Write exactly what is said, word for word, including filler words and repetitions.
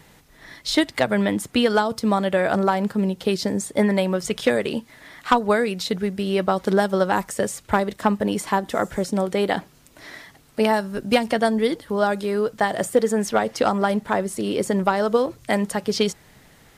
Should governments be allowed to monitor online communications in the name of security? How worried should we be about the level of access private companies have to our personal data? We have Bianca Danryd, who will argue that a citizen's right to online privacy is inviolable, and Takeshi